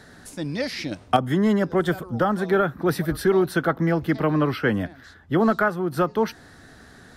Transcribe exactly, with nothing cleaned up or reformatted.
Обвинения против Данцигера классифицируются как мелкие правонарушения. Его наказывают за то, что